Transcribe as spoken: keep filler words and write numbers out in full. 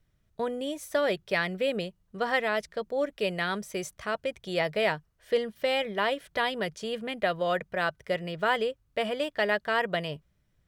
उन्नीस सौ इक्यानवे में वह राज कपूर के नाम से स्थापित किया गया फिल्मफेयर लाइफ़टाइम अचीवमेंट अवार्ड प्राप्त करने वाले पहले कलाकार बने।